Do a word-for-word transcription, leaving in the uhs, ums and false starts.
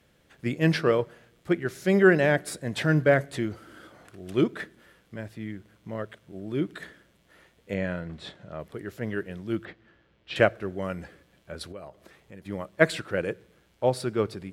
the intro, put your finger in Acts and turn back to Luke, Matthew, Mark, Luke, and uh, put your finger in Luke chapter one as well. And if you want extra credit, also go to the